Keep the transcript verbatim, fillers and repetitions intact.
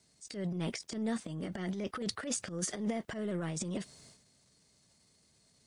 stood next to nothing about liquid crystals and their polarizing effect.